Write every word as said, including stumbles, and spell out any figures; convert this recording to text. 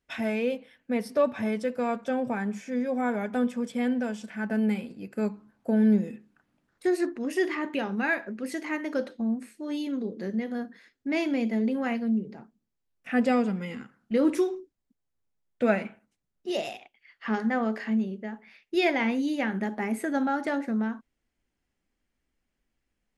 陪每次都陪这个甄嬛去御花园荡秋千的是他的哪一个宫女？就是不是他表妹儿，不是他那个同父异母的那个妹妹的另外一个女的，她叫什么呀？刘珠。对，耶，好，那我考你一个，叶澜依养的白色的猫叫什么？